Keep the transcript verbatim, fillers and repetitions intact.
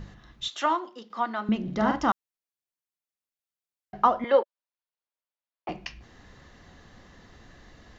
Strong economic data outlook.